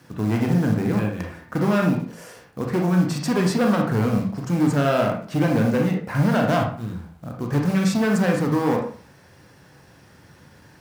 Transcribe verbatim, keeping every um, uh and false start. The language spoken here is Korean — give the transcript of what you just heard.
또 얘기를 했는데요. 네네. 그동안 어떻게 보면 지체된 시간만큼 국정조사 기간 연장이 당연하다. 음. 또 대통령 신년사에서도